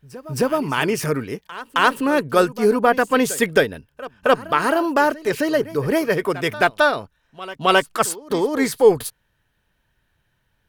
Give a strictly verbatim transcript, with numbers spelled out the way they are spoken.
जब मानिसहरूले आफ्ना गल्तीहरूबाट पनि सिक्दैनन् र बारम्बार त्यसैलाई दोहोऱ्याइरहेको देख्दा त मलाई कस्तो रिस पो उठ्छ।